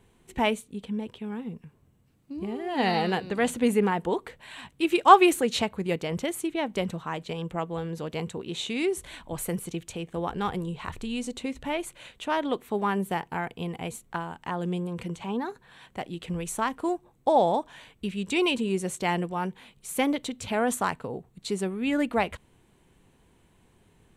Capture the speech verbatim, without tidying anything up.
Paste you can make your own. Mm. Yeah, and the recipe's in my book. If you obviously check with your dentist, if you have dental hygiene problems or dental issues or sensitive teeth or whatnot, and you have to use a toothpaste, try to look for ones that are in a uh, aluminium container that you can recycle. Or if you do need to use a standard one, send it to TerraCycle, which is a really great